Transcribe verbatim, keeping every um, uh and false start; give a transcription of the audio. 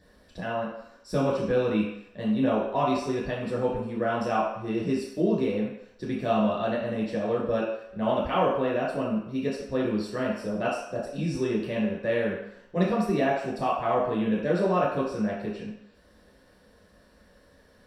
talent, so much ability. And, you know, obviously the Penguins are hoping he rounds out his full game to become an N H L er, but, you know, on the power play, that's when he gets to play to his strength. So that's that's easily a candidate there. When it comes to the actual top power play unit, there's a lot of cooks in that kitchen.